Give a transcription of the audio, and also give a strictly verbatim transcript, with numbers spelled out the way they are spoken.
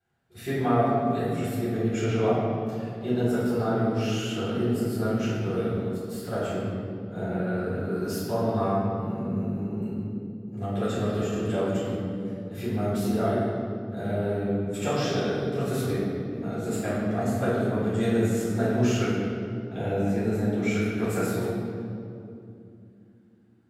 Firma, jak wszyscy wiemy, nie przeżyła. Jeden z akcjonariusz, jeden z akcjonariuszy, który stracił e, sporo na, na utracie wartości udziału, czyli firma M C I, e, wciąż się procesuje ze Skarbem Państwa i to chyba będzie jeden z najdłuższych, e, jeden z najdłuższych procesów.